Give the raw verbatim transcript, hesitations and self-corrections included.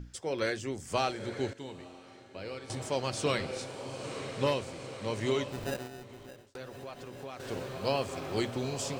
Colégio Vale do Curtume. Maiores informações: nove nove oito zero quatro quatro nove oito um cinco